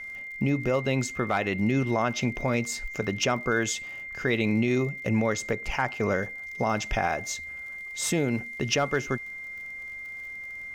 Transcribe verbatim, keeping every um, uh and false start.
New buildings provided new launching points for the jumpers, creating new and more spectacular launch pads. Soon, the jumpers were